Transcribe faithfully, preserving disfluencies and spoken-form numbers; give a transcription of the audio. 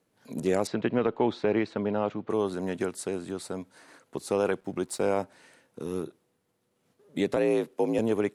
Já jsem teď měl takovou sérii seminářů pro zemědělce, jezdil jsem po celé republice a je tady poměrně veliký